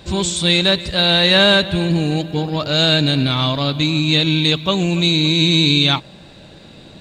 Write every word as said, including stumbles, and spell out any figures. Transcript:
فصلت آياته قرآنا عربيا لقوم يعلمون